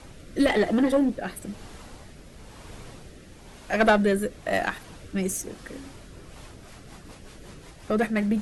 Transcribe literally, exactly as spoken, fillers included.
لا لا منى شلبي احسن. غادة عبد الرازق احسن. ماشي اوكي. واضح انك بيج